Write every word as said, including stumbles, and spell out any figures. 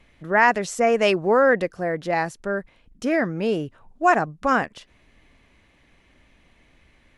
I'd rather say they were, declared Jasper. Dear me, what a bunch!